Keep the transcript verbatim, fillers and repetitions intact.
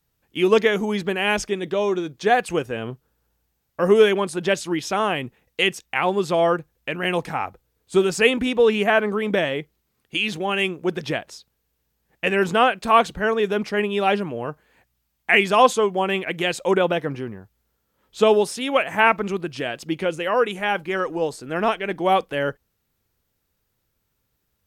You look at who he's been asking to go to the Jets with him, or who they wants the Jets to re-sign, it's Allen Lazard and Randall Cobb. So the same people he had in Green Bay, he's wanting with the Jets. And there's not talks apparently of them trading Elijah Moore. And he's also wanting, I guess, Odell Beckham Junior So we'll see what happens with the Jets because they already have Garrett Wilson. They're not going to go out there